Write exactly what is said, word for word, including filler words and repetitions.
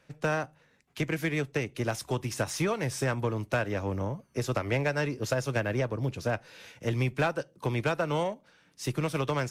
¿Qué preferiría usted? ¿Que las cotizaciones sean voluntarias o no? Eso también ganaría, o sea, eso ganaría por mucho. O sea, el mi plata, con mi plata no, si es que uno se lo toma en